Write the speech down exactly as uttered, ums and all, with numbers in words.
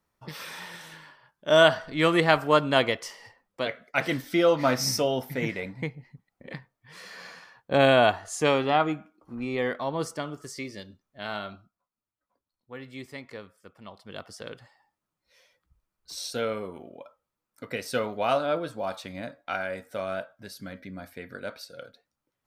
uh, you only have one nugget, but I, I can feel my soul fading. uh, so now we we are almost done with the season. Um, what did you think of the penultimate episode? So, okay, so while I was watching it, I thought this might be my favorite episode.